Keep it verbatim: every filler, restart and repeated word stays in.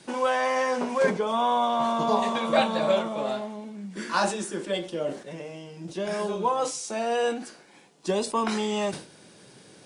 When we're gone. Aziz, du flink, Jörn. Angel was sent just for me and